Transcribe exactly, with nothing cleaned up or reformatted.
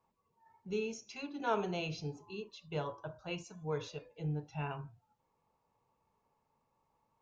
These two denominations each built a place of worship in the town.